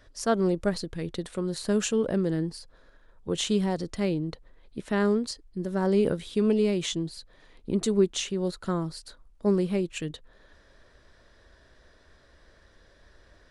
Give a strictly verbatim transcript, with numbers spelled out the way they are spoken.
suddenly precipitated from the social eminence which he had attained, he found, in the valley of humiliations into which he was cast, only hatred.